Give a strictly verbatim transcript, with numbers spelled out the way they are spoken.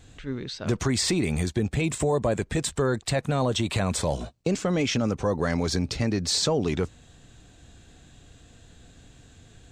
Drew Russo. The preceding has been paid for by the Pittsburgh Technology Council. Information on the program was intended solely to